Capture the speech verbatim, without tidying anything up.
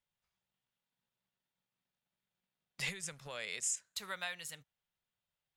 Whose employees? To Ramona's employees.